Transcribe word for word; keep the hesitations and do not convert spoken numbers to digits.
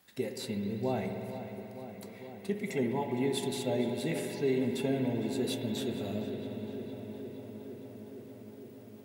gets in the way. Typically what we used to say was if the internal resistance of a